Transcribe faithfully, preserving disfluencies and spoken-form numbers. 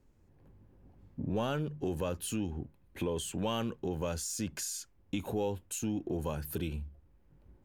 one over two plus one over six equal two over three.